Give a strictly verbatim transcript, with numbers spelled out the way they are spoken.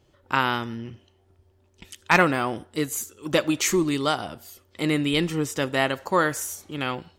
um, I don't know, it's that we truly love. And in the interest of that, of course, you know,